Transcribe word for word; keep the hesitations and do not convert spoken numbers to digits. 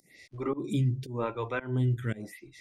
grew into a government crisis.